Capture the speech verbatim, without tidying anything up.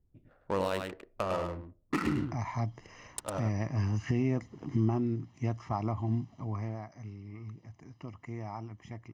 أحد غير من يدفع لهم، وهي تركيا على بشكل